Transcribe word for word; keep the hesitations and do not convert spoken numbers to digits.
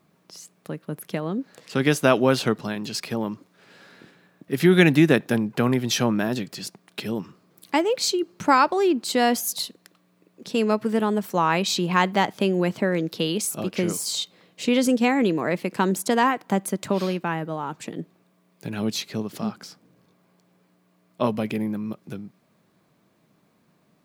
Just like, let's kill him. So I guess that was her plan, just kill him. If you were going to do that, then don't even show him magic, just kill him. I think she probably just came up with it on the fly. She had that thing with her in case oh, because she doesn't care anymore. If it comes to that, that's a totally viable option. Then how would she kill the fox? Oh, by getting the the